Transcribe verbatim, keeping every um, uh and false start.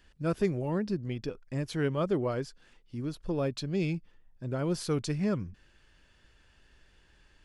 Nothing warranted me to answer him otherwise. He was polite to me, and I was so to him.